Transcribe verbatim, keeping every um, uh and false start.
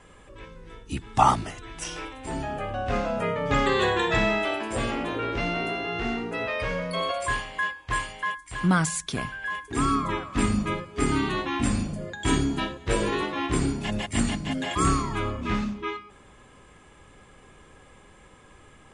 i pamet. Maske.